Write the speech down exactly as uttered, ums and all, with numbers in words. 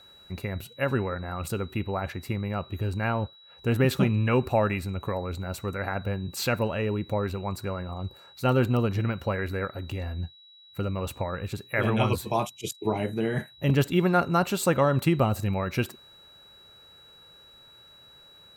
camps everywhere now instead of people actually teaming up, because now there's basically no parties in the Crawler's Nest where there have been several A O E parties at once going on. So now there's no legitimate players there again for the most part. It's just everyone's... Yeah, the bots just thrive there. And just even not, not just like R M T bots anymore. It's just